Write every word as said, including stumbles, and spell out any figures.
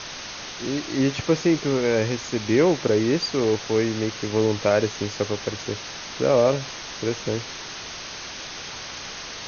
E, e tipo assim, tu é, recebeu pra isso ou foi meio que voluntário, assim, só pra aparecer? Da hora, interessante.